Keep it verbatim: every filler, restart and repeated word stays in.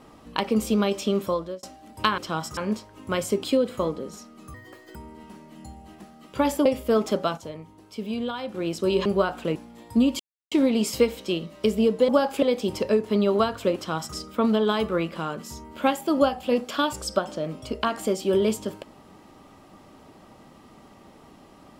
I can see my team folders and tasks and my secured folders. Press the filter button to view libraries where you have workflow. New to Release fifty is the ability to open your workflow tasks from the library cards. Press the Workflow Tasks button to access your list of